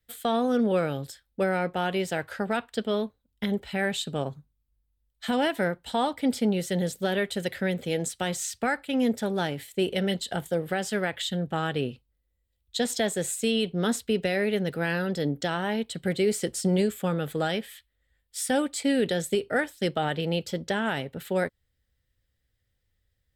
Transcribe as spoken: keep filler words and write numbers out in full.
fallen world where our bodies are corruptible and perishable. However, Paul continues in his letter to the Corinthians by sparking into life the image of the resurrection body. Just as a seed must be buried in the ground and die to produce its new form of life, so too does the earthly body need to die before